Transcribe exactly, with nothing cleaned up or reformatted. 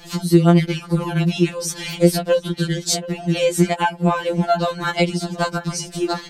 Fusione del coronavirus e soprattutto del ceppo inglese al quale una donna è risultata positiva.